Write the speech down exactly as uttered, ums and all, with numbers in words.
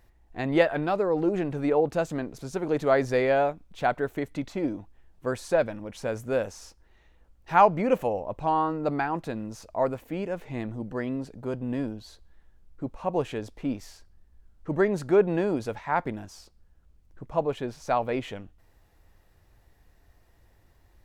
And yet another allusion to the Old Testament, specifically to Isaiah chapter fifty-two, verse seven, which says this, "How beautiful upon the mountains are the feet of him who brings good news, who publishes peace, who brings good news of happiness, who publishes salvation."